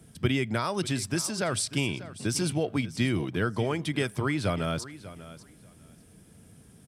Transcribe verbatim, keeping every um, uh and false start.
But he acknowledges this is our scheme. This is what we do. They're going to get threes on us.